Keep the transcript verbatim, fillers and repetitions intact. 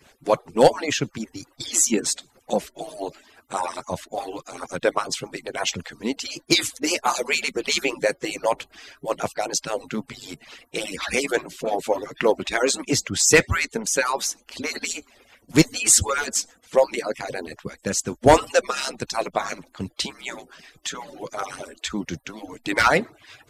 what normally should be the easiest of all uh, of all uh, demands from the international community, if they are really believing that they not want Afghanistan to be a haven for, for global terrorism, is to separate themselves clearly with these words from the Al-Qaeda network. That's the one demand the Taliban continue to uh, to, to, to deny.